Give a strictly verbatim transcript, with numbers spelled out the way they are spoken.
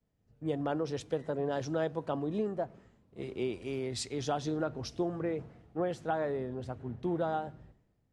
Mi hermano se experta en nada. Es una época muy linda. Eh, eh, es, eso ha sido una costumbre nuestra, de nuestra cultura,